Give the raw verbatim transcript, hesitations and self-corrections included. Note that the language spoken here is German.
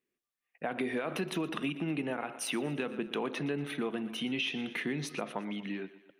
Er gehörte zur dritten Generation der bedeutenden florentinischen Künstlerfamilie.